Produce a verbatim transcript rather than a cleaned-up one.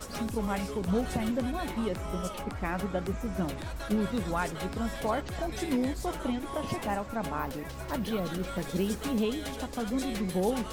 A Infromar informou que ainda não havia sido notificado da decisão e os usuários de transporte continuam sofrendo para chegar ao trabalho. A diarista Grace Reis está fazendo do bolso